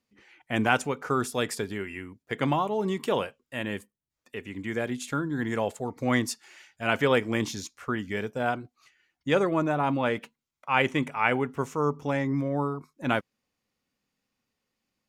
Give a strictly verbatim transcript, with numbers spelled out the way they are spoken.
And that's what Curse likes to do. You pick a model and you kill it. And if if you can do that each turn, you're going to get all four points. And I feel like Lynch is pretty good at that. The other one that I'm like, I think I would prefer playing more, and I've